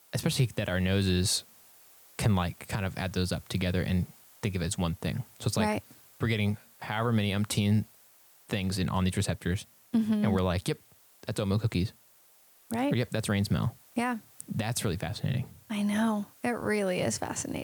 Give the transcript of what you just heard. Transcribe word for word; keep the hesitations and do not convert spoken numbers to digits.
especially that our noses can like kind of add those up together and think of it as one thing. So it's like right. we're getting however many umpteen things in on these receptors, mm-hmm. and we're like, yep, that's oatmeal cookies. Right. Or, yep, that's rain smell. Yeah. That's really fascinating. I know. It really is fascinating.